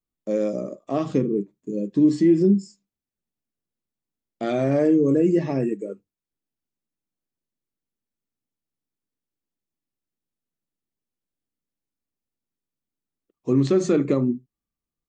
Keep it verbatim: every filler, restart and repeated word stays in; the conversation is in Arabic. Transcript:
آه اخر تو سيزونز. اي ولا اي حاجه قال. هو المسلسل كم؟